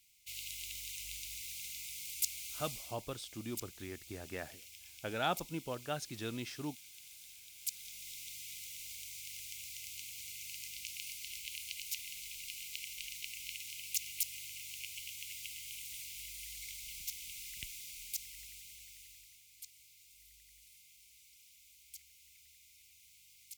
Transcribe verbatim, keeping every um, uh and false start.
Hub hopper studio पर create किया गया है। अगर आप अपनी पॉडकास्ट की जर्नी शुरू